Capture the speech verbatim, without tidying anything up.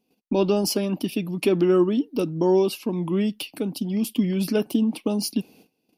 Modern scientific vocabulary that borrows from Greek continues to use Latin transliteration.